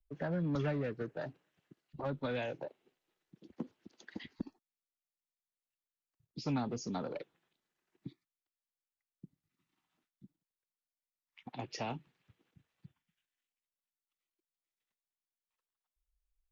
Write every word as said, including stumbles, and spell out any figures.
तो टाइम में मजा ही आ जाता है, बहुत मजा आता है। सुना दो सुना दो भाई। अच्छा।